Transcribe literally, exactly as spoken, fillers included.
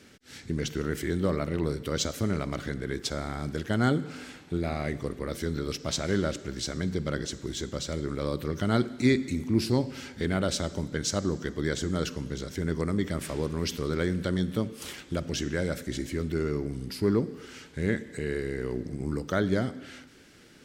Y me estoy refiriendo al arreglo de toda esa zona en la margen derecha del canal, la incorporación de dos pasarelas precisamente para que se pudiese pasar de un lado a otro del canal e incluso en aras a compensar lo que podía ser una descompensación económica en favor nuestro del ayuntamiento, la posibilidad de adquisición de un suelo, eh, eh, un local ya,